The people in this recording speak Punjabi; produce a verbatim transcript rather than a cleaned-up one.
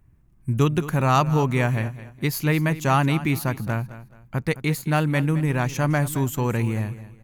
ਦੁੱਧ ਖ਼ਰਾਬ ਹੋ ਗਿਆ ਹੈ, ਇਸ ਲਈ ਮੈਂ ਚਾਹ ਨਹੀਂ ਪੀ ਸਕਦਾ ਅਤੇ ਇਸ ਨਾਲ ਮੈਨੂੰ ਨਿਰਾਸ਼ਾ ਮਹਿਸੂਸ ਹੋ ਰਹੀ ਹੈ।